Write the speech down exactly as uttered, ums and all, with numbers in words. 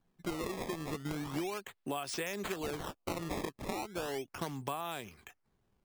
populations of New York, Los Angeles, and Chicago combined.